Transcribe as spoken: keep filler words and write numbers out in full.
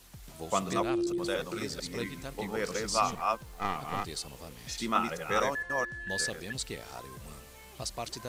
quando si modello ovvero se va a stimare per ogni Nós sabemos que é raro e humano, faz parte da